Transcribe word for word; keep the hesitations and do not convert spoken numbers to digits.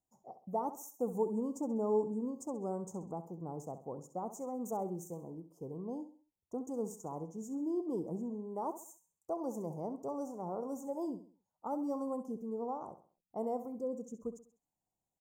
That's the voice. You need to know, you need to learn to recognize that voice. That's your anxiety saying, are you kidding me? Don't do those strategies. You need me. Are you nuts? Don't listen to him. Don't listen to her. Listen to me. I'm the only one keeping you alive. And every day that you put